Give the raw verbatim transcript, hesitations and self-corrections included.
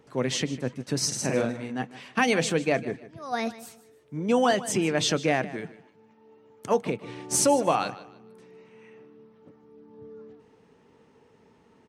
És segített itt összeszerelni mindnek. Hány éves vagy, Gergő? Nyolc. Nyolc éves a Gergő. Oké, okay. Szóval